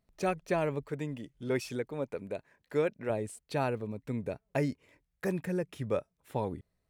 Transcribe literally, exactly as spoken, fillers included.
ꯆꯥꯛ ꯆꯥꯔꯕ ꯈꯨꯗꯤꯡꯒꯤ ꯂꯣꯏꯁꯤꯜꯂꯛꯄ ꯃꯇꯝꯗ ꯀꯔꯗ ꯔꯥꯏꯁ ꯆꯥꯔꯕ ꯃꯇꯨꯡꯗ ꯑꯩ ꯀꯟꯈꯠꯂꯛꯈꯤꯕ ꯐꯥꯎꯏ꯫